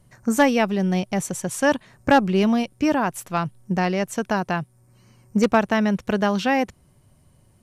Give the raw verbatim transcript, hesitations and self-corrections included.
Заявленные СССР проблемы пиратства. Далее цитата. Департамент продолжает